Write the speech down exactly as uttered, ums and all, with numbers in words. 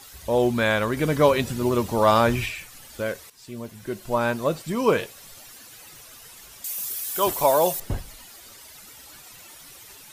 Oh man, are we gonna go into the little garage? Does that seem like a good plan? Let's do it! Go, Carl!